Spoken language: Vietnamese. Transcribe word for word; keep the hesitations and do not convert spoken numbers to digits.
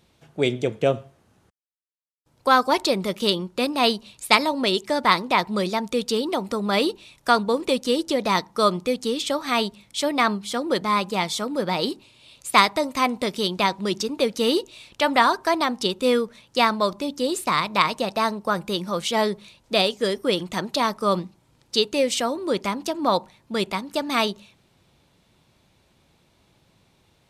huyện Giồng Trôm. Qua quá trình thực hiện, đến nay, xã Long Mỹ cơ bản đạt mười lăm tiêu chí nông thôn mới, còn bốn tiêu chí chưa đạt gồm tiêu chí số hai, số năm, số mười ba và số mười bảy. Xã Tân Thanh thực hiện đạt mười chín tiêu chí, trong đó có năm chỉ tiêu và một tiêu chí xã đã và đang hoàn thiện hồ sơ để gửi huyện thẩm tra gồm chỉ tiêu số mười tám chấm một, mười tám chấm hai,